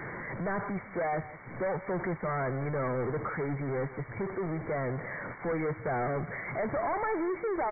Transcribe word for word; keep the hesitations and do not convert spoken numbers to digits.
not be stressed. Don't focus on, you know, the craziness. Just take the weekend for yourselves. And to all my Haitians out